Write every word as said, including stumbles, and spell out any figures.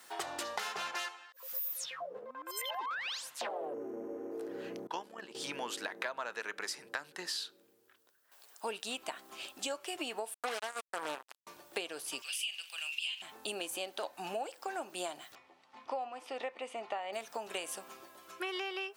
¿Cómo elegimos la Cámara de Representantes? Olguita, yo que vivo fuera de Colombia, pero sigo siendo colombiana y me siento muy colombiana. ¿Cómo estoy representada en el Congreso? Melele,